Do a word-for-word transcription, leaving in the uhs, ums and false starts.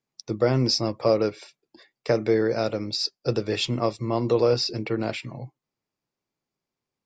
The brand is now part of Cadbury Adams, a division of Mondelez International.